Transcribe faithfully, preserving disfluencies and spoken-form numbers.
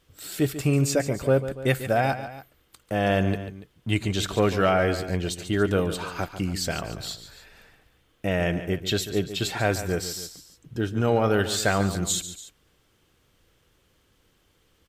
fifteen second clip, if that, and you can just close your eyes and just hear those hockey sounds. And it just it just has this, there's no other sounds in